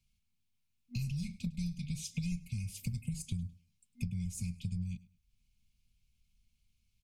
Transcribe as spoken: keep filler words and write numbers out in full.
I'd like to build a display case for the crystal, the boy said to the mate.